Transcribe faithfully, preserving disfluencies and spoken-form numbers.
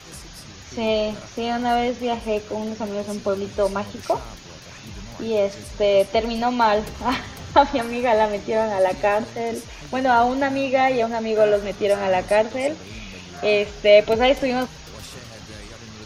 Sí, sí, una vez viajé con unos amigos a un pueblito mágico y este terminó mal. A mi amiga la metieron a la cárcel. Bueno, a una amiga y a un amigo los metieron a la cárcel. Este, pues ahí estuvimos